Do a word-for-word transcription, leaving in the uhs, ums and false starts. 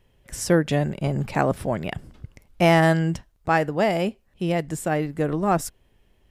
surgeon in California. And by the way, he had decided to go to law school.